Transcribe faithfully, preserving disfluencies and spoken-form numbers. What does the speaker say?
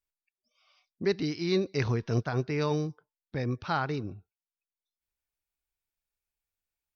要伫因的会堂当中鞭拍恁。